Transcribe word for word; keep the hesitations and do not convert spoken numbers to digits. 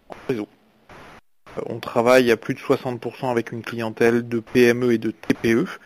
réseau. On travaille à plus de soixante pour cent avec une clientèle de P M E et de T P E,